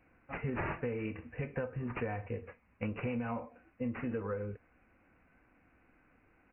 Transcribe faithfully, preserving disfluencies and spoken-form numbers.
his spade, picked up his jacket, and came out into the road.